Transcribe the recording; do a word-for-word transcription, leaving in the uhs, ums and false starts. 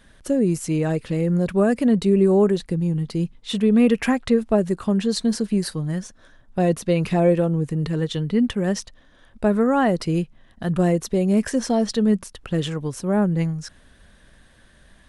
So you see, I claim that work in a duly ordered community should be made attractive by the consciousness of usefulness, by its being carried on with intelligent interest, by variety, and by its being exercised amidst pleasurable surroundings.